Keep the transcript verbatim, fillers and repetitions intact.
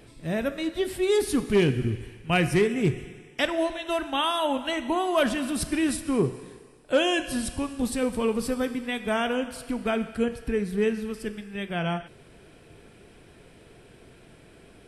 Era meio difícil, Pedro, mas ele era um homem normal, negou a Jesus Cristo. Antes, quando o Senhor falou, você vai me negar, antes que o galho cante três vezes, você me negará.